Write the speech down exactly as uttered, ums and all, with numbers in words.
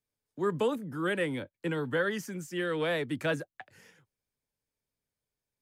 we're both grinning in a very sincere way because